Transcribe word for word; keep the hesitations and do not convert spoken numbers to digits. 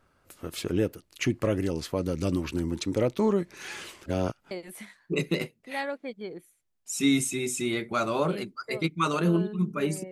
все лето. Чуть прогрелась вода до нужной ему температуры. А... Claro que yes. Sí, sí, sí, Ecuador, es que Ecuador es uno de los países